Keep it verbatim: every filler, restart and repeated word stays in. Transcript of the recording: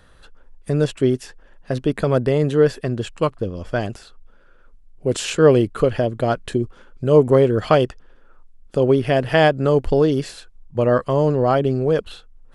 in the streets has become a dangerous and destructive offense, which surely could have got to no greater height, though we had had no police but our own riding whips.